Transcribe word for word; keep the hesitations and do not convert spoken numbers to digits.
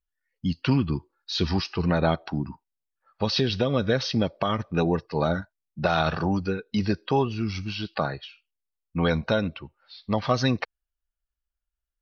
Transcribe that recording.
e tudo se vos tornará puro. Vocês dão a décima parte da hortelã, da arruda e de todos os vegetais. No entanto, não fazem